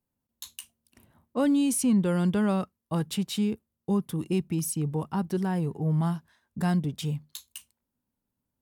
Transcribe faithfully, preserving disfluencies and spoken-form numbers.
Onye isi ndọrọndọrọ ọchịchị otu A P C bụ Abdullahi Umar Ganduje.